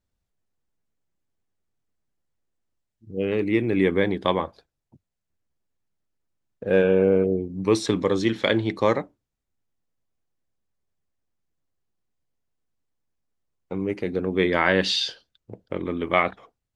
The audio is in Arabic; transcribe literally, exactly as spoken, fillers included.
الين الياباني طبعا. أه بص، البرازيل في انهي قارة؟ امريكا الجنوبية. عاش. يلا اللي بعده.